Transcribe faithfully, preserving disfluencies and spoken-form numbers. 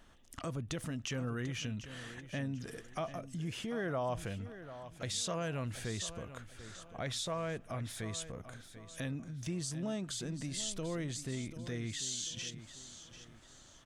of a different generation, and uh, you hear it often. I saw it on Facebook. I saw it on Facebook, and these links and these stories, they they. Sh-